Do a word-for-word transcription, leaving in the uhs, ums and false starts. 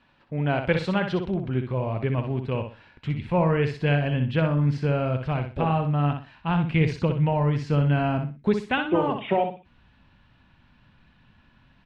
un personaggio pubblico. Abbiamo avuto Trudy Forrest, Ellen Jones, uh, Clive Palmer, anche Scott Morrison. Uh, quest'anno... Trump.